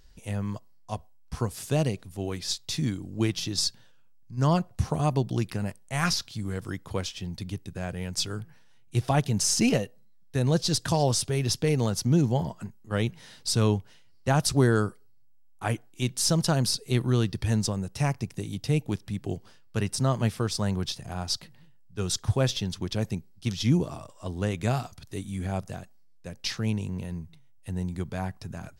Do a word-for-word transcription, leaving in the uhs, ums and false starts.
am a prophetic voice too, which is not probably going to ask you every question to get to that answer. If I can see it, then let's just call a spade a spade and let's move on, right? So that's where I, it sometimes it really depends on the tactic that you take with people, but it's not my first language to ask those questions, which I think gives you a, a leg up, that you have that that training and and then you go back to that